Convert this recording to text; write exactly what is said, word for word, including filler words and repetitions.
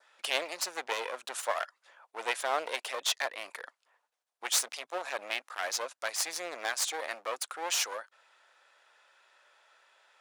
They came into the bay of Dhofar, where they found a kedge at anchor, which the people had made prize of by seizing the master and boat's crew ashore.